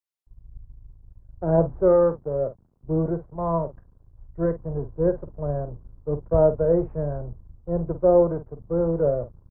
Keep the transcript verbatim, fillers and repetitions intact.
I observed a Buddhist monk, strict in his discipline, but privation, and devoted to Buddha,